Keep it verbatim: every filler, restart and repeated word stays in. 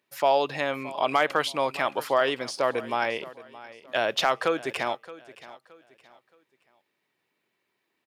followed him on my personal account before I even started my uh, Chao Codes account.